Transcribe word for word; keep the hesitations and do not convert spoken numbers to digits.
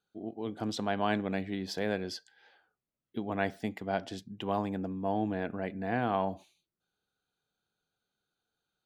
what comes to my mind when I hear you say that is when I think about just dwelling in the moment right now,